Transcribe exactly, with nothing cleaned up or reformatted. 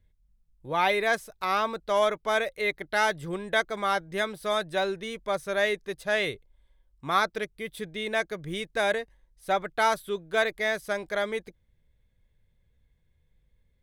Virus आमतौरपर एकटा झुण्डक माध्यमसँ जल्दी पसरैत छै, मात्र किछु दिनक भीतर सबटा सुग्गरकेँ सङ्क्रमित कऽ सकैत छै।